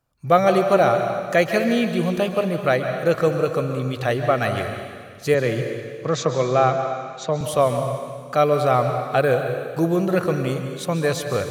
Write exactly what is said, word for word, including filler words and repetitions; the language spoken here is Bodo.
बाङालिफोरा गाइखेरनि दिहुनथायफोरनिफ्राय रोखोम रोखोमनि मिठाइ बानायो जेरै रसगल्ला, चमचम, काल'जाम आरो गुबुन रोखोमनि सन्देशफोर।